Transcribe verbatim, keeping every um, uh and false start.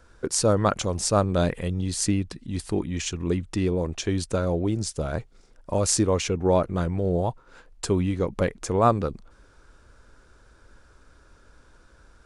so much on Sunday, and you said you thought you should leave deal on Tuesday or Wednesday, I said I should write no more till you got back to London.